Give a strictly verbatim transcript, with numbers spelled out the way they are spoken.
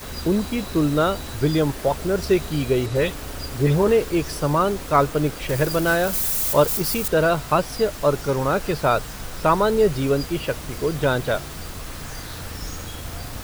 उनकी तुलना William Faulkner से की गई है, जिन्होंने एक समान काल्पनिक शहर बनाया और इसी तरह हास्य और करुणा के साथ सामान्य जीवन की शक्ति को जांचा।